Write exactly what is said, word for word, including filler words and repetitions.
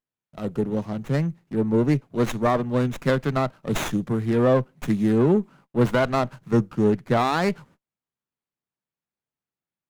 Uh, Good Will Hunting, your movie, was Robin Williams' character not a superhero to you? Was that not the good guy?